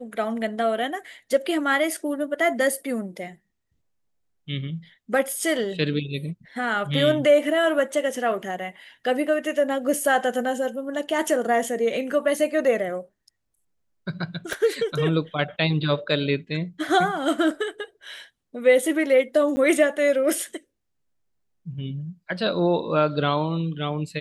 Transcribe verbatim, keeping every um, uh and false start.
Ground गंदा हो रहा है ना। जबकि हमारे स्कूल में पता है दस प्यून थे, हम्म। But still. फिर भी लेकिन। हाँ, प्यून हम्म। देख रहे हैं और बच्चे कचरा उठा रहे हैं। कभी कभी तो इतना गुस्सा आता था ना सर पे, मतलब क्या चल रहा है सर, ये इनको पैसे क्यों दे रहे हो? हम लोग पार्ट टाइम जॉब कर लेते हैं। हाँ। वैसे भी लेट तो हम हो ही जाते हैं रोज। हम्म। अच्छा, वो ग्राउंड ग्राउंड से